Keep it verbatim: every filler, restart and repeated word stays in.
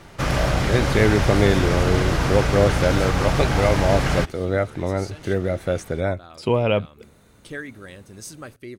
Det är en trevlig familj och bra, bra ställe, bra, bra mat. Så att vi har haft många trevliga fester där. Så är det. Cary Grant, and this is my favorite